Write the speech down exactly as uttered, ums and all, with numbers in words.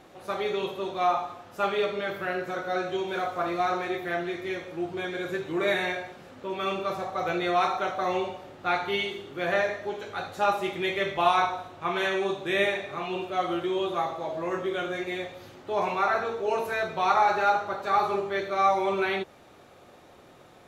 सभी दोस्तों का, सभी अपने फ्रेंड सर्कल, जो मेरा परिवार, मेरी फैमिली के रूप में मेरे से जुड़े हैं, तो मैं उनका सबका धन्यवाद करता हूं, ताकि वह कुछ अच्छा सीखने के बाद हमें वो दें, हम उनका वीडियोस आपको अपलोड भी कर देंगे। तो हमारा जो कोर्स है बारह हजार पचास रुपए का ऑनलाइन